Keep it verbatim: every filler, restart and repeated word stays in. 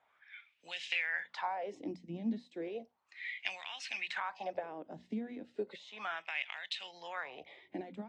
with their ties into the industry. And we're also going to be talking about A Theory of Fukushima by Arto Lori. And I dropped